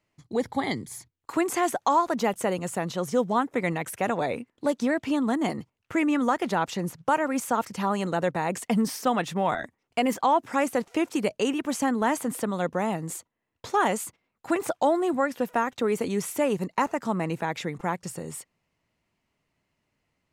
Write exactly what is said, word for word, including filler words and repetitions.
with Quince. Quince has all the jet-setting essentials you'll want for your next getaway, like European linen, premium luggage options, buttery soft Italian leather bags, and so much more. And is all priced at fifty to eighty percent less than similar brands. Plus, Quince only works with factories that use safe and ethical manufacturing practices.